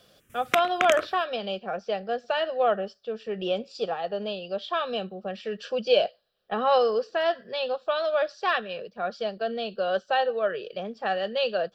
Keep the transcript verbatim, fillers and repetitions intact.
然后 front word 上面那条线跟 side word 就是连起来的那一个上面部分是出界，然后 side 那个 front word 下面有一条线跟那个 side word 也连起来的那个